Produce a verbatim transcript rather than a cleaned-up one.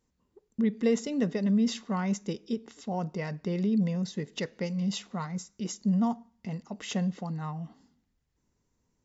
Replacing the Vietnamese rice they eat for their daily meals with Japanese rice is not an option for now.